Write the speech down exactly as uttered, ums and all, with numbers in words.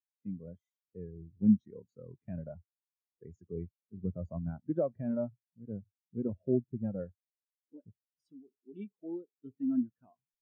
English is windshield. So Canada basically is with us on that. Good job, Canada. Way to way to hold together. What, so what do you call it? The thing on your car?